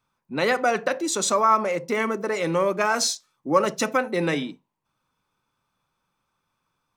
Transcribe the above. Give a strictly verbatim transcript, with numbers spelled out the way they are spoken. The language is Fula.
nayaɓal tati so sawama e temedere e nogas wona capanɗe nayi.